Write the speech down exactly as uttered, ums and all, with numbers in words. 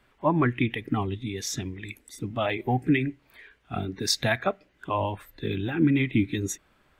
or multi-technology assembly. So by opening uh, the stack up of the laminate, you can see